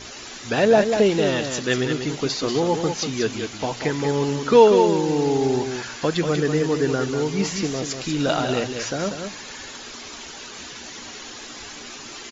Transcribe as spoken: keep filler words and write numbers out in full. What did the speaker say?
Bella trainers, benvenuti in questo nuovo consiglio di Pokémon Go! Oggi parleremo della nuovissima skill Alexa